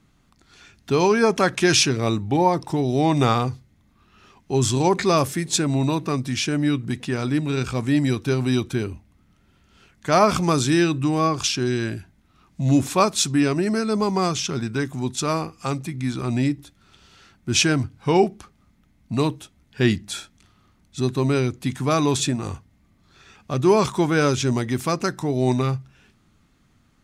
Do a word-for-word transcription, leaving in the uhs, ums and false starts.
תיאוריית הקשר על בוא הקורונה עוזרות להפיץ אמונות אנטישמיות בקהלים רחבים יותר ויותר. כך מזהיר דוח שמופץ בימים אלה ממש על ידי קבוצה אנטי-גזענית בשם Hope Not Hate. זאת אומרת, תקווה לא שנאה. הדוח קובע שמגפת הקורונה